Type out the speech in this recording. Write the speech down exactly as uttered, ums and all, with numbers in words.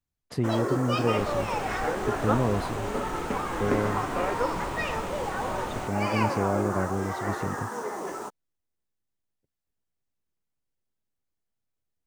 Sí, yo también creo eso. Opino eso. Pero supongo que no se va a valorar lo suficiente.